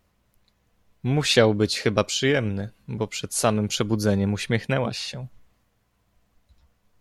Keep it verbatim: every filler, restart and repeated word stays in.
"Musiał być chyba przyjemny, bo przed samym przebudzeniem uśmiechnęłaś się."